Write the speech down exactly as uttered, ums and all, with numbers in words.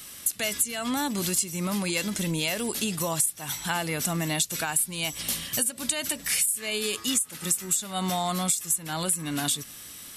Specijalna, budući da imamo jednu premijeru i gosta, ali o tome nešto kasnije. Za početak sve je isto, preslušavamo ono što se nalazi na našoj